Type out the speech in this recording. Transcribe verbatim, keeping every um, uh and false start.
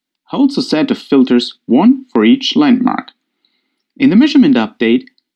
I also set the filters one for each landmark. In the measurement update,